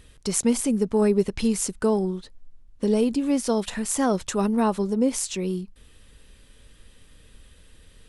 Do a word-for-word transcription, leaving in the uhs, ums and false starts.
Dismissing the boy with a piece of gold, the lady resolved herself to unravel the mystery.